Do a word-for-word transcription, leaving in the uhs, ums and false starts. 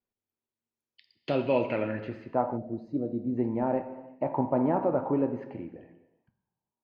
Talvolta la necessità compulsiva di disegnare è accompagnata da quella di scrivere.